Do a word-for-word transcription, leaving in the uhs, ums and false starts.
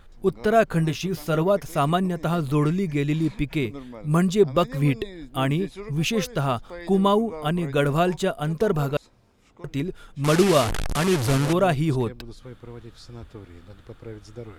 उत्तराखंडशी सर्वात सामान्यतः जोडली गेलेली पिके म्हणजे बकव्हीट आणि विशेषतः कुमाऊँ आणि गढवालच्या अंतर्भागातील मडुवा आणि झंगोरा ही होत.